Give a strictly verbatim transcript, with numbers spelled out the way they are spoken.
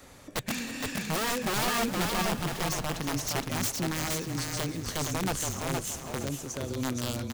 Nein, Protest heute nicht zum ersten Mal sozusagen in Präsenz auf. Präsenz ist ja so ein